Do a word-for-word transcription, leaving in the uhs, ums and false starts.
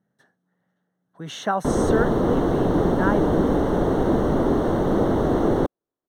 We shall certainly be united.